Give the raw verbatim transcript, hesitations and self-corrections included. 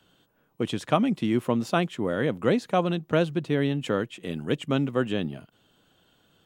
which is coming to you from the sanctuary of Grace Covenant Presbyterian Church in Richmond, Virginia.